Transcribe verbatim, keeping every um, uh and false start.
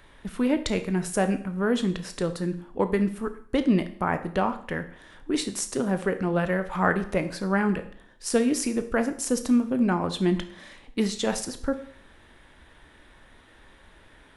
If we had taken a sudden aversion to Stilton or been forbidden it by the doctor, we should still have written a letter of hearty thanks around it. So you see, the present system of acknowledgment is just as per